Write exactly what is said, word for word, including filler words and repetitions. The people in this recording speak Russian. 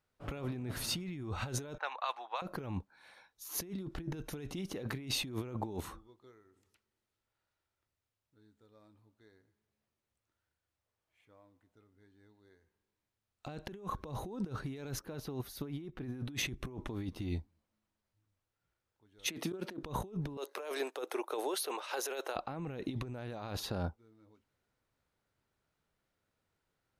отправленных в Сирию Хазратом Абу Бакром с целью предотвратить агрессию врагов. О трех походах я рассказывал в своей предыдущей проповеди. Четвертый поход был отправлен под руководством Хазрата Амра ибн аль-Аса.